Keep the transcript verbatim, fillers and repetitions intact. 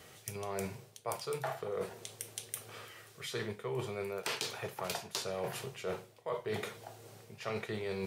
inline button for receiving calls, and then the headphones themselves, which are quite big and chunky and